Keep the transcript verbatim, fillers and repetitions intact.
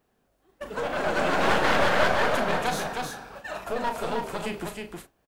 Turn off the whole fucking